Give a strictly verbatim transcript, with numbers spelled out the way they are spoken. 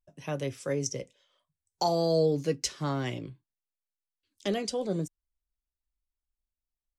how they phrased it, all the time. And I told him,